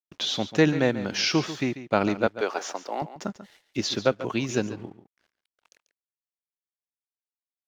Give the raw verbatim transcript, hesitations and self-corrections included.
sont elles-mêmes chauffées par les vapeurs ascendantes et se vaporisent à nouveau.